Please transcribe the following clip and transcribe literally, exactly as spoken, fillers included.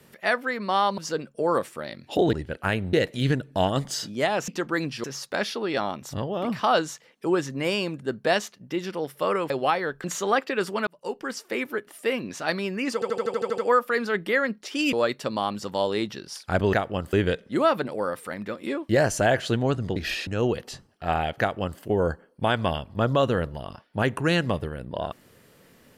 Every mom loves an Aura frame. Holy but I did. Even aunts? Yes, to bring joy, especially aunts. Oh, wow. Because it was named the best digital photo by Wired and selected as one of Oprah's favorite things. I mean, these Aura frames are guaranteed joy to moms of all ages. I got one. Believe it. You have an Aura frame, don't you? Yes, I actually more than believe you know it. Uh, I've got one for my mom, my mother-in-law, my grandmother-in-law.